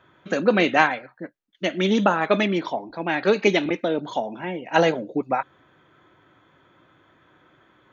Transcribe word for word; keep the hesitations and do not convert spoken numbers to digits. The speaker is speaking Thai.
เติมก็ไม่ได้เนี่ยมินิบาร์ก็ไม่มีของเข้ามาก็ก็ยังไม่เติมของให้อะไรของคุณวะ